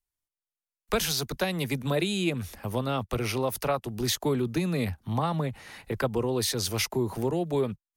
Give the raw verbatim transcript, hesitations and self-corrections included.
Перше запитання від Марії. Вона пережила втрату близької людини, мами, яка боролася з важкою хворобою.